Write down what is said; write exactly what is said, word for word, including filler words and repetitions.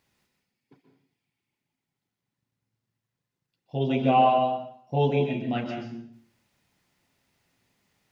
Holy God, holy and mighty,